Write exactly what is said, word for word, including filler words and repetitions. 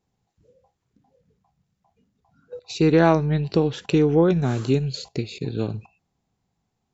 сериал ментовские войны одиннадцатый сезон